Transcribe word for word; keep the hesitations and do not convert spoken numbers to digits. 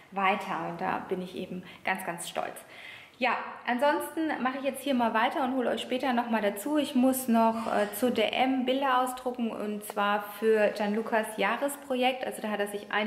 weiter. Und da bin ich eben ganz, ganz stolz. Ja, ansonsten mache ich jetzt hier mal weiter und hole euch später nochmal dazu. Ich muss noch äh, zu D M Bilder ausdrucken und zwar für Gianlucas Jahresprojekt. Also da hat er sich ein